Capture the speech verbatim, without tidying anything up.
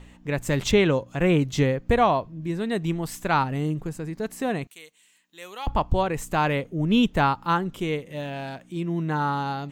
grazie al cielo regge, però bisogna dimostrare in questa situazione che l'Europa può restare unita anche eh, in una